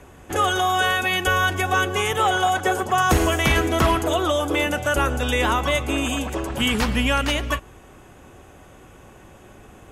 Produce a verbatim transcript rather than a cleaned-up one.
ਢੋਲੋ ਐਵੇਂ ਨਾ ਜਵਾਨੀ ਰੋਲੋ ਜਜ਼ਬਾ ਆਪਣੇ ਅੰਦਰੋਂ ਢੋਲੋ ਮਿਹਨਤ ਰੰਗ ਲਿਆਵੇਗੀ ਕੀ ਹੁੰਦੀਆਂ ਨੇ